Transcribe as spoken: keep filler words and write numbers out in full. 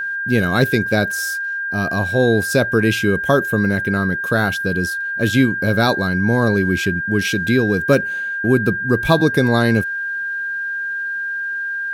you know, I think that's uh, a whole separate issue apart from an economic crash that is, as you have outlined, morally we should we should deal with. But would the Republican line of